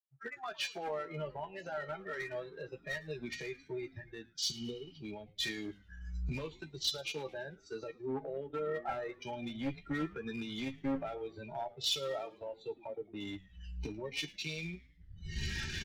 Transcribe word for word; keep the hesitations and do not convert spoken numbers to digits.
pretty much for, you know, as long as I remember, you know, as a family, we faithfully attended Sundays. We went to most of the special events. As I grew older, I joined the youth group, and in the youth group, I was an officer. I was also part of the, the worship team.